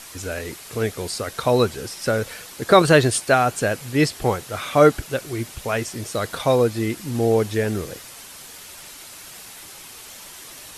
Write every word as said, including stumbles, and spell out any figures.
is a clinical psychologist. So the conversation starts at this point, the hope that we place in psychology more generally.